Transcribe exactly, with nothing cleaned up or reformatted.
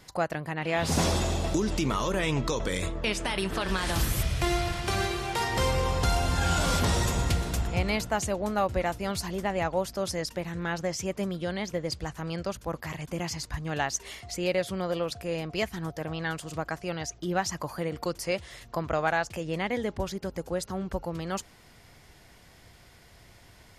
Cuatro en Canarias. Última hora en COPE. Estar informado. En esta segunda operación salida de agosto se esperan más de siete millones de desplazamientos por carreteras españolas. Si eres uno de los que empiezan o terminan sus vacaciones y vas a coger el coche, comprobarás que llenar el depósito te cuesta un poco menos